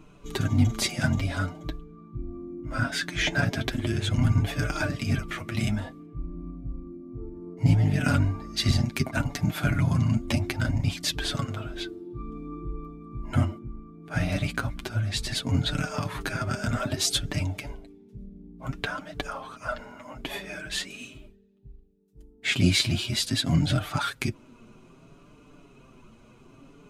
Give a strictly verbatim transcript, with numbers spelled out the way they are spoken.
Dort nimmt sie an die Hand maßgeschneiderte Lösungen für all ihre Probleme. Nehmen wir an, Sie sind gedankenverloren und denken an nichts Besonderes. Nun, bei Helikopter ist es unsere Aufgabe, an alles zu denken und damit auch an und für Sie. Schließlich ist es unser Fachgebiet.